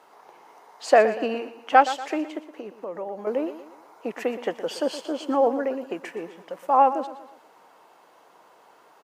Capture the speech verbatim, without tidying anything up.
So he just treated people normally. He treated the sisters normally. He treated the fathers